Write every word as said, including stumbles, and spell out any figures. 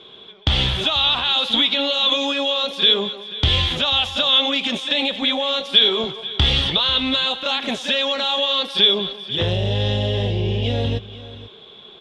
It's our house, we can love who we want to. It's our song, we can sing if we want to. It's my mouth, I can say what I want to. Yeah.